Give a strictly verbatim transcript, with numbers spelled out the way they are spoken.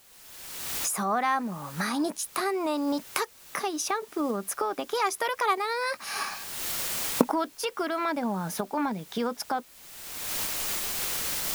そらもう毎日丹念に高いシャンプーを使うてケアしとるからな。こっち来るまではそこまで気を使っ